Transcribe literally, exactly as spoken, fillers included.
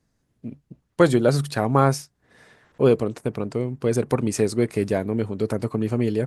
Pues yo las escuchaba más, o de pronto, de pronto puede ser por mi sesgo de que ya no me junto tanto con mi familia,